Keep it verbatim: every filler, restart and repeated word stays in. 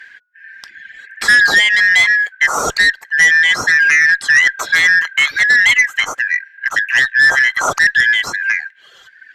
Two German men escaped their nursing home to attend a heavy metal festival. It's a great move, isn't it? Escape your nursing home.